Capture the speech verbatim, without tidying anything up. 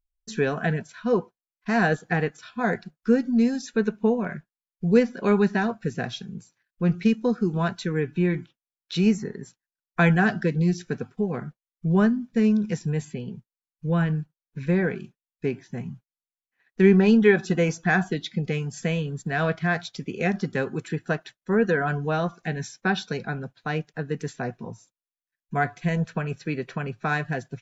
Israel and its hope has at its heart good news for the poor, with or without possessions. When people who want to revere Jesus are not good news for the poor, one thing is missing, one very big thing. The remainder of today's passage contains sayings now attached to the antidote which reflect further on wealth and especially on the plight of the disciples. Mark ten, twenty-three to twenty-five has the